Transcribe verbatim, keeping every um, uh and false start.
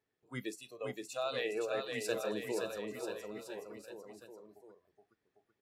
Qui vestito da ufficiale e ora qui senza uniforme.